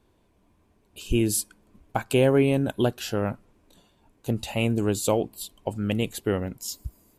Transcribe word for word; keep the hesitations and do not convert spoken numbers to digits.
His Bakerian lecture contained the results of many experiments.